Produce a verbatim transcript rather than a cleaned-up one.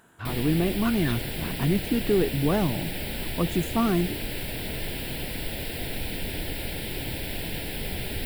How do we make money out of that? And if you do it well, what you find